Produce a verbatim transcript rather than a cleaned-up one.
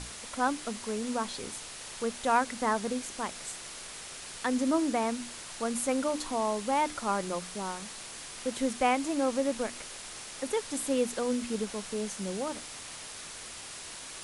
a clump of green rushes with dark velvety spikes, and among them one single tall red cardinal flower, which was bending over the brook, as if to see its own beautiful face in the water.